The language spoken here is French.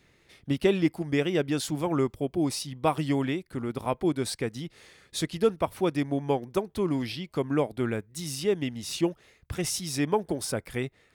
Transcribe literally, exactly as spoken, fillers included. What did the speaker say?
Mickaël Lecumberri a bien souvent le propos aussi bariolé que le drapeau d'Euskadi, ce qui donne parfois des moments d'anthologie comme lors de la dixième émission précisément consacrée